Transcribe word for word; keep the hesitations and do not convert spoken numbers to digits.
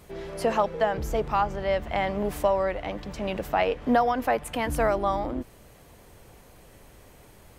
to help them stay positive and move forward and continue to fight. No one fights cancer alone.